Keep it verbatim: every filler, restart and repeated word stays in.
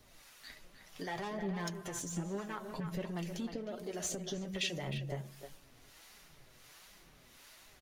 La Rari Nantes Savona conferma il titolo della stagione precedente.